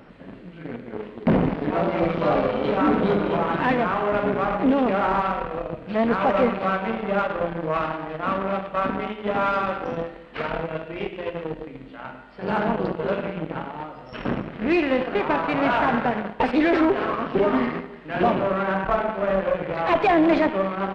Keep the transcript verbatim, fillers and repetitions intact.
No, menos para que... famiglia Don Giovanni, una famiglia la vita ufficiale, se la tutta la vita. Ville, sì, perché le cantano, a chi lo giù? A te hanno